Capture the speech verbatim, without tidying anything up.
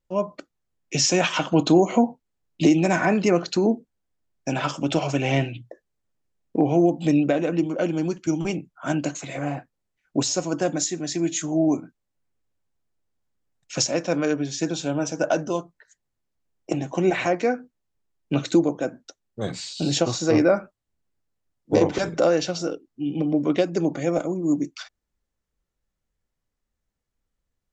طب ازاي هخبط روحه؟ لان انا عندي مكتوب ان انا هخبط روحه في الهند، وهو من بقى قبل قبل ما يموت بيومين عندك في العراق، والسفر ده مسير مسيرة شهور. فساعتها ما- سيدنا سليمان ساعتها ادرك ان كل حاجه مكتوبه بجد، ان ماشي. شخص زي ده بقى خرافي. بجد اه شخص م- م- بجد مبهره قوي.